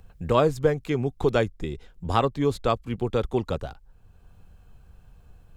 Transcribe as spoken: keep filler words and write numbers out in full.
Deutsche ব্যাংকে মুখ্য দায়িত্বে, ভারতীয় স্টাফ রিপোর্টার কলকাতা